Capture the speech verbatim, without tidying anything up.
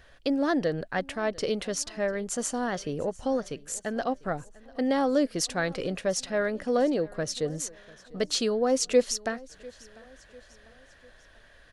In London, I tried to interest her in society or politics and the opera, and now Luke is trying to interest her in colonial questions, but she always drifts back.